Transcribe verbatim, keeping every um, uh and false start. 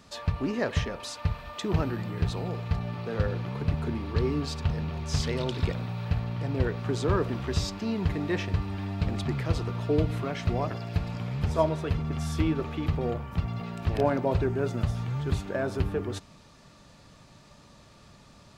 We have ships two hundred years old that are, could, be, could be raised and sailed again. And they're preserved in pristine condition. And it's because of the cold, fresh water. It's almost like you could see the people yeah. going about their business, just as if it was